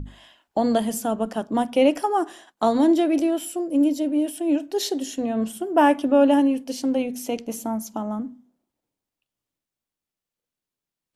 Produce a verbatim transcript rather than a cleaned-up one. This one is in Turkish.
Onu da hesaba katmak gerek ama Almanca biliyorsun, İngilizce biliyorsun, yurt dışı düşünüyor musun? Belki böyle hani yurt dışında yüksek lisans falan.